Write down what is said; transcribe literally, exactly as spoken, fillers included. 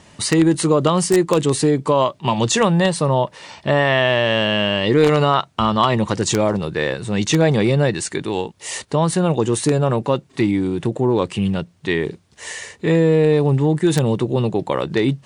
性別が男性か女性か、まあもちろんね、その、えー、いろいろな、あの、愛の形があるので、その一概には言えないですけど、男性なのか女性なのかっていうところが気になって、えー、この同級生の男の子からで、